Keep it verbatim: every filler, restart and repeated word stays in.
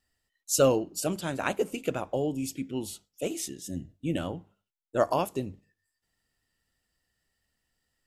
So sometimes I could think about all these people's faces, and, you know, they're often